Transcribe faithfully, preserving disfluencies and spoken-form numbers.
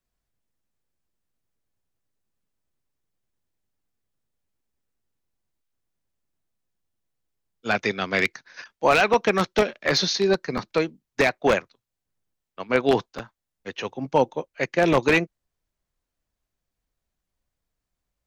Latinoamérica. Por algo que no estoy, eso sí de que no estoy de acuerdo, no me gusta, me choca un poco, es que a los gringos,